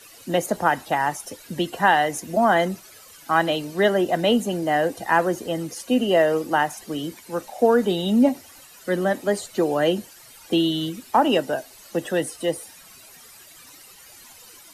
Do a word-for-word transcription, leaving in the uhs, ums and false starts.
missed a podcast because, one, on a really amazing note, I was in studio last week recording Relentless Joy, the audiobook, which was just